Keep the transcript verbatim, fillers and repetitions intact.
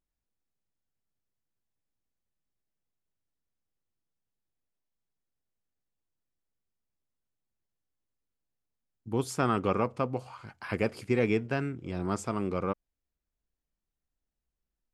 بص، انا جربت اطبخ حاجات كتيره جدا. يعني مثلا جربت